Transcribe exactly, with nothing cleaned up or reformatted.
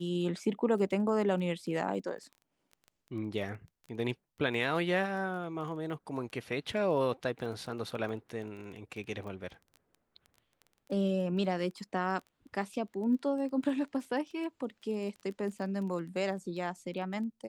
y el círculo que tengo de la universidad y todo eso. Mm, ya. ¿Y tenéis planeado ya más o menos como en qué fecha o estáis pensando solamente en, en qué quieres volver? Eh, mira, de hecho estaba casi a punto de comprar los pasajes porque estoy pensando en volver así ya seriamente